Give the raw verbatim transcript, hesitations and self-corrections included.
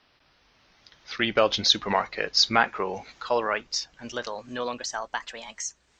Three Belgian supermarkets, Makro, Colruyt and Lidl, no longer sell battery eggs.